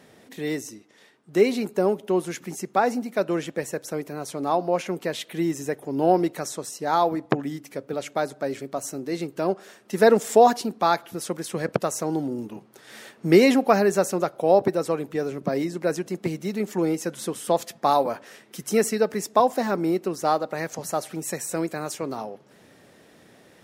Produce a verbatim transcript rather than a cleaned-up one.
treze. Desde então, todos os principais indicadores de percepção internacional mostram que as crises econômica, social e política pelas quais o país vem passando desde então tiveram forte impacto sobre sua reputação no mundo. Mesmo com a realização da Copa e das Olimpíadas no país, o Brasil tem perdido a influência do seu soft power, que tinha sido a principal ferramenta usada para reforçar sua inserção internacional.